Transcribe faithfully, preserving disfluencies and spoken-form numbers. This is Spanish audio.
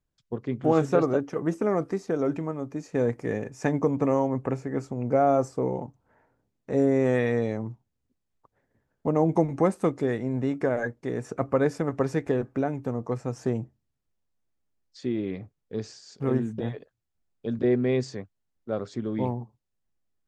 Porque Puede incluso ya ser, de está... hecho. ¿Viste la noticia, la última noticia de que se ha encontrado, me parece que es un gas o, eh, bueno, un compuesto que indica que es- aparece, me parece que el plancton o cosas así. Sí, es ¿Lo el viste? de el D M S. Claro, sí lo vi. Oh.